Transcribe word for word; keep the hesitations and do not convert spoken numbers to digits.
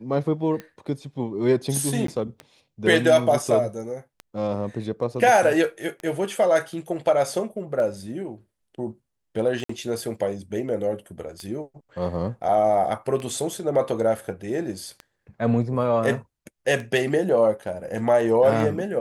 Mas foi por, porque, tipo, eu ia, tinha que dormir, Sim, sabe? Daí eu perdeu a não vi todo. passada, né? Aham, perdi a passada Cara, sim. eu, eu, eu vou te falar que em comparação com o Brasil, por, pela Argentina ser um país bem menor do que o Brasil, Aham. a, a produção cinematográfica deles É muito maior, né? é, é bem melhor, cara. É maior e Ah, é melhor.